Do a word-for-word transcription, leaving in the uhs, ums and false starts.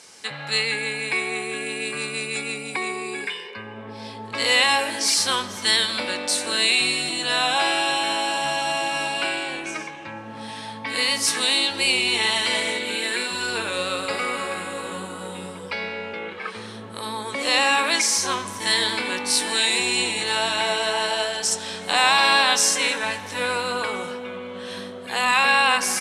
There is something between us, between me and you. Oh, there is something between us. I see right through. I